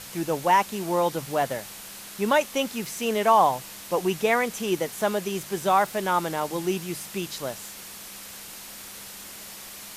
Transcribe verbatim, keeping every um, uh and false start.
through the wacky world of weather. You might think you've seen it all, but we guarantee that some of these bizarre phenomena will leave you speechless.